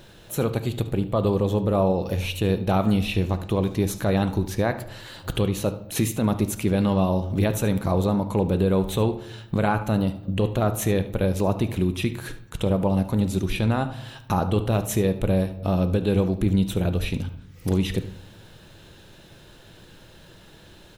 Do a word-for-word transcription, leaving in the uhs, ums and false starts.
Viacero takýchto prípadov rozobral ešte dávnejšie v Aktuality bodka es ká Ján Kuciak, ktorý sa systematicky venoval viacerým kauzám okolo Bederovcov, vrátane dotácie pre Zlatý kľúčik, ktorá bola nakoniec zrušená, a dotácie pre Bederovú pivnicu Radošina vo výške